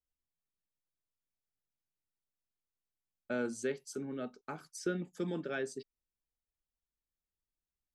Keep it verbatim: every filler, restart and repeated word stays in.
Äh, sechzehnhundertachtzehn, fünfunddreißig.